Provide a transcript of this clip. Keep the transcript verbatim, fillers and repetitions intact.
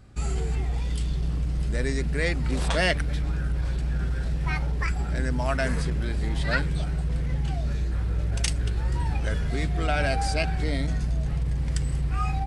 There is a great defect in the modern civilization that people are accepting